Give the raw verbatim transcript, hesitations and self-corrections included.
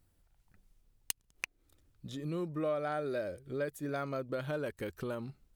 Dzinublɔ la le ɣleti la megbe hele keklẽm.